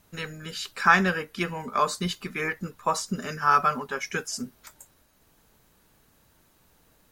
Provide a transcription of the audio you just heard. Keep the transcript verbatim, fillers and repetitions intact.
Nämlich keine Regierung aus nicht gewählten Posteninhabern unterstützen.